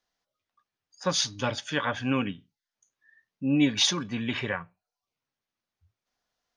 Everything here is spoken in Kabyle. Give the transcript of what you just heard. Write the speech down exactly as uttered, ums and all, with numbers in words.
Taṣeddart ɣef Nuni, nnig-s ur d-illi kra.